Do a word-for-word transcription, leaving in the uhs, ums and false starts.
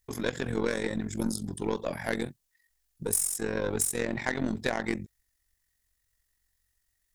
في الاخر هوايه، يعني مش بنزل بطولات او حاجه. بس بس يعني حاجه ممتعه جدا.